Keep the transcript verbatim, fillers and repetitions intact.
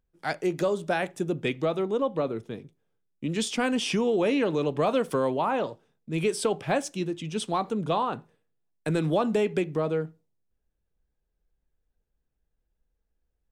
I, it goes back to the big brother, little brother thing. You're just trying to shoo away your little brother for a while. And they get so pesky that you just want them gone. And then one day, big brother